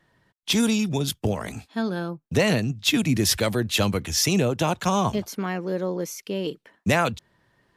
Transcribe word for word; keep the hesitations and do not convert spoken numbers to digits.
Judy was boring. Hello. Then Judy discovered Chumba Casino dot com. It's my little escape. Now